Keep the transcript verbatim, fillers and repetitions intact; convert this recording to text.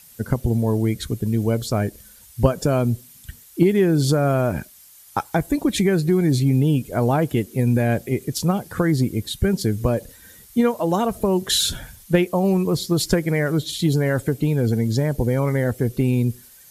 a couple of more weeks with the new website. But um, it is, uh, I think what you guys are doing is unique. I like it in that it's not crazy expensive, but, you know, a lot of folks, they own, let's let's take an A R, let's just use an A R fifteen as an example. They own an A R fifteen.